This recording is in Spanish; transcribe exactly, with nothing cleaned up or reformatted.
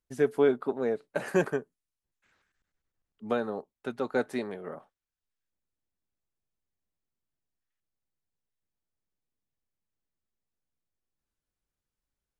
Se puede comer. Bueno, te toca a ti, mi bro.